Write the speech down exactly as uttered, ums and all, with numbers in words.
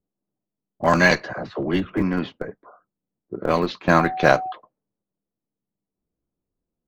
Arnett has a weekly newspaper, the Ellis County Capital.